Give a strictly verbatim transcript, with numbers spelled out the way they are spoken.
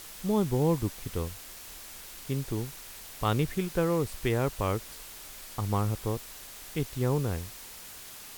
মই বৰ দুঃখিত, কিন্তু পানী ফিল্টাৰৰ স্পেয়াৰ পাৰ্টছ আমাৰ হাতত এতিয়াও নাই।